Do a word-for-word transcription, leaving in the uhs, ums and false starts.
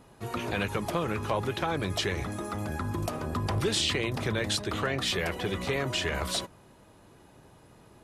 and a component called the timing chain. This chain connects the crankshaft to the camshafts